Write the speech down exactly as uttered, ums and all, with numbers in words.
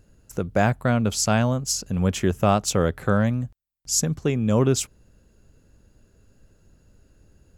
The background of silence in which your thoughts are occurring, simply notice